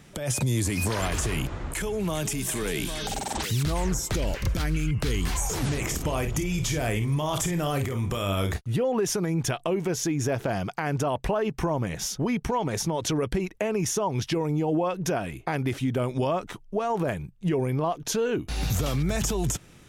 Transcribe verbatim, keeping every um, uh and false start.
Best music variety. Cool ninety-three. Non-stop banging beats. Mixed by D J Martin Eigenberg. You're listening to Overseas F M and our play promise. We promise not to repeat any songs during your work day. And if you don't work, well then, you're in luck too. The Metal... T-